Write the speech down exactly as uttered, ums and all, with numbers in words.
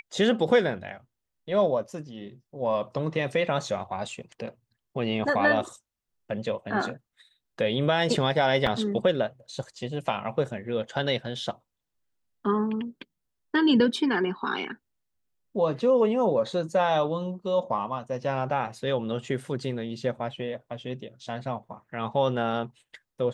其实不会冷的呀，因为我自己我冬天非常喜欢滑雪，对，我已经滑了很久很久。对，一般情况下来讲是不会冷的，是其实反而会很热，穿的也很少。嗯，那你都去哪里滑呀？我就因为我是在温哥华嘛，在加拿大，所以我们都去附近的一些滑雪滑雪点山上滑。然后呢，都